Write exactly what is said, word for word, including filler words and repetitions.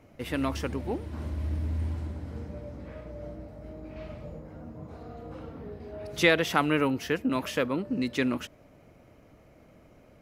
এসে নকশাটুকু চেয়ারের সামনের অংশের নকশা এবং নিচের নকশা।